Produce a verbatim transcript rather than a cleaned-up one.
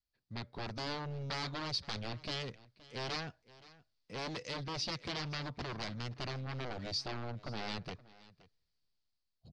Me acuerdo de un mago español que era, él, él decía que era mago, pero realmente era un monologuista, un comediante.